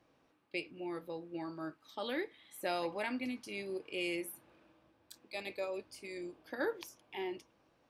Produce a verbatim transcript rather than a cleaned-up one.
bit more of a warmer color. So what I'm going to do is I'm going to go to curves and